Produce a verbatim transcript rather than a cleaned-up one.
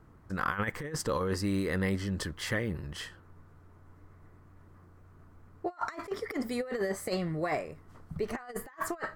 an anarchist, or is he an agent of change? Well, I think you can view it in the same way, because that's what